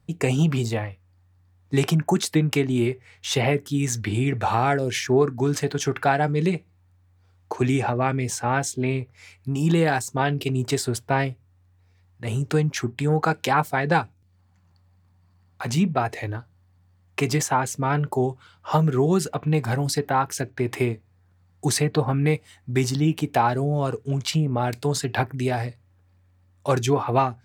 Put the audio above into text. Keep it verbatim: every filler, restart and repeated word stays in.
कहीं भी जाए, लेकिन कुछ दिन के लिए शहर की इस भीड़ भाड़ और शोरगुल से तो छुटकारा मिले। खुली हवा में सांस लें, नीले आसमान के नीचे सुस्ताएं। नहीं तो इन छुट्टियों का क्या फायदा। अजीब बात है ना कि जिस आसमान को हम रोज अपने घरों से ताक सकते थे, उसे तो हमने बिजली की तारों और ऊंची इमारतों से ढक दिया है। और जो हवा